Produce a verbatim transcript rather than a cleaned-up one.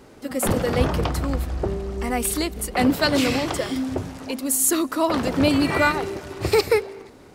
Took us to the lake of Tuv, and I slipped and fell in the water. It was so cold, it made me cry.